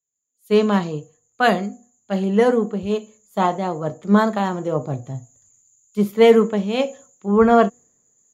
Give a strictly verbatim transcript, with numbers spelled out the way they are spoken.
same आहे, पण पहिलं रूप हे साध्या वर्तमान काळामध्ये वापरतात, तिसरे रूप हे पूर्ण